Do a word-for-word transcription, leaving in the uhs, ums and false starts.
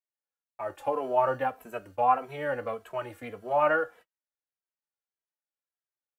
Our total water depth is at the bottom here and about twenty feet of water.